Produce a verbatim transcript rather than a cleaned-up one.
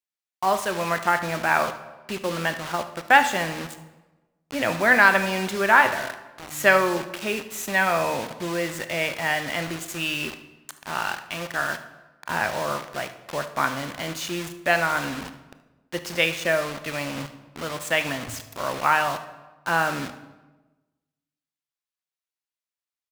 also when we're talking about people in the mental health professions, you know, we're not immune to it either. So Kate Snow, who is a, an N B C uh, anchor uh, or like correspondent, and she's been on the Today Show doing little segments for a while. Um,